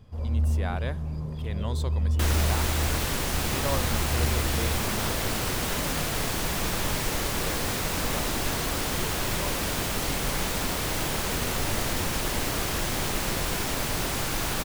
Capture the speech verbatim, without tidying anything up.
iniziare, che non so come si chiamerà, però credo che